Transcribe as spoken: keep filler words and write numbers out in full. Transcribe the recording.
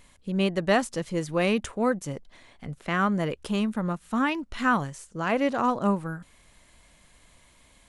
He made the best of his way towards it, and found that it came from a fine palace lighted all over.